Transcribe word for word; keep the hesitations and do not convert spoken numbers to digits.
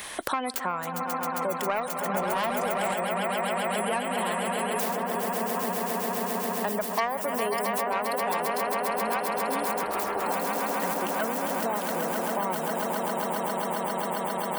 Upon a time, there dwelt in the land of a young man, and of all the maidens round about, not pleased as the only daughter of the farmer.